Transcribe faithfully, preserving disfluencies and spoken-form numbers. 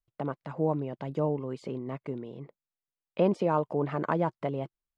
kiinnittämättä huomiota jouluisiin näkymiin. Ensi alkuun hän ajatteli,